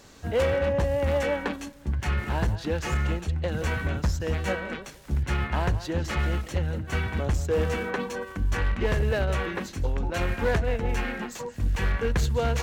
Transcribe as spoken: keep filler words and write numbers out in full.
Yeah, I just can't help myself. I just can't help myself. Your love is all I praise. That's what